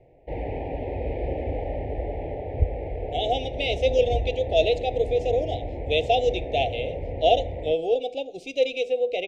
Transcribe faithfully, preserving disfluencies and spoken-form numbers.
हाँ हाँ मतलब मैं ऐसे बोल रहा हूँ कि जो कॉलेज का प्रोफेसर हो ना वैसा वो दिखता है, और वो मतलब उसी तरीके से वो कैरेक्टर